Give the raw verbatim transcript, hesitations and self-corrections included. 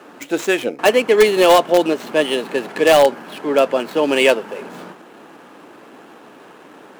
decision. I think the reason they're upholding the suspension is because Goodell screwed up on so many other things.